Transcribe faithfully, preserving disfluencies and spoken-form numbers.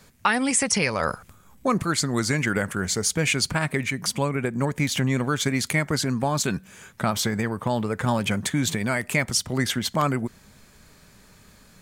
I'm Lisa Taylor. One person was injured after a suspicious package exploded at Northeastern University's campus in Boston. Cops say they were called to the college on Tuesday night. Campus police responded with